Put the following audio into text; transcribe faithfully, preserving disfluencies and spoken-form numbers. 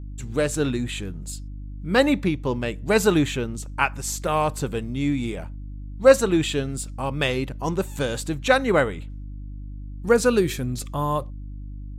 Resolutions. Many people make resolutions at the start of a new year. Resolutions are made on the first of January. Resolutions are